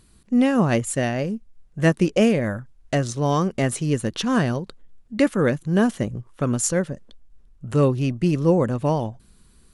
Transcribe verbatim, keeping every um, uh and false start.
Now I say, that the heir, as long as he is a child, differeth nothing from a servant, though he be lord of all.